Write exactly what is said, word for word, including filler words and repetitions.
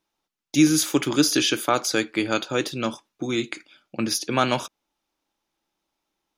Dieses futuristische Fahrzeug gehört heute noch Buick und ist immer noch